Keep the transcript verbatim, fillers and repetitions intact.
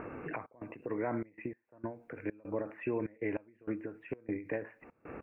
a quanti programmi esistano per l'elaborazione e la visualizzazione di testi